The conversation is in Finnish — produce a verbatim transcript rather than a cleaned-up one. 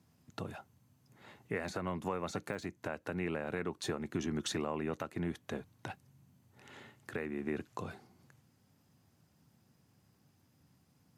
Toja. Eihän sanonut voivansa käsittää, että niillä ja reduktionikysymyksillä oli jotakin yhteyttä. Kreivi virkkoi.